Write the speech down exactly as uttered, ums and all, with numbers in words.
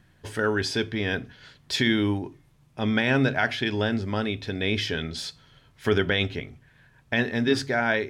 fair recipient to a man that actually lends money to nations for their banking. And and this guy